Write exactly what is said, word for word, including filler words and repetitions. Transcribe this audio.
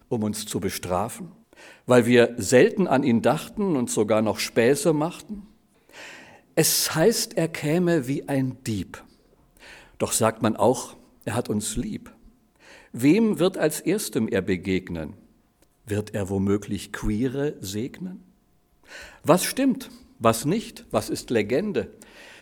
um uns zu bestrafen, weil wir selten an ihn dachten und sogar noch Späße machten? Es heißt, er käme wie ein Dieb. Doch sagt man auch, er hat uns lieb. Wem wird als erstem er begegnen? Wird er womöglich Queere segnen? Was stimmt, was nicht, was ist Legende?